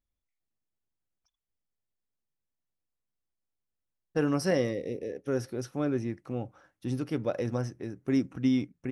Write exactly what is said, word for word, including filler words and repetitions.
Pero no sé, eh, eh, pero es, es como decir, como, yo siento que va- es más, es pri- pri-